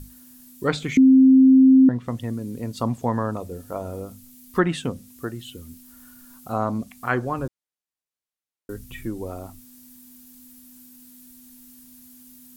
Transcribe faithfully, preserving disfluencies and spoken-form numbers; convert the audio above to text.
rest assured hearing from him in, in some form or another uh, pretty soon, pretty soon. Um, I wanted to uh,